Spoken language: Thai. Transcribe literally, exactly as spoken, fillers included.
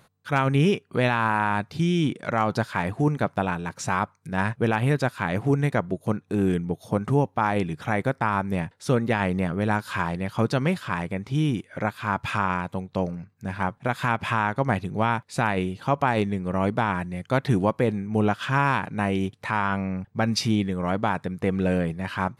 คราวนี้เวลาที่เราจะขายหุ้นกับตลาดหลักทรัพย์นะเวลาที่เราจะขายหุ้นให้กับบุคคลอื่นบุคคลทั่วไปหรือใครก็ตามเนี่ยส่วนใหญ่เนี่ยเวลาขายเนี่ยเขาจะไม่ขายกันที่ราคาพาตรงๆนะครับราคาพาก็หมายถึงว่าใส่เข้าไปหนึ่งร้อยบาทเนี่ยก็ถือว่าเป็นมูลค่าในทางบัญชีหนึ่งร้อยบาทเต็มๆเลยนะครับ